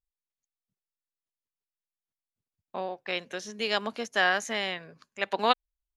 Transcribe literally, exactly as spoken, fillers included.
Ok, entonces digamos que estás en, le pongo